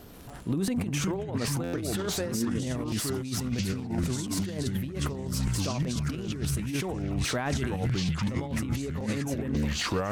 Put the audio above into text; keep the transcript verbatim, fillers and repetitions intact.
Losing control on the slippery surface, narrowly squeezing between three stranded vehicles, stopping dangerously short of tragedy. The multi-vehicle incident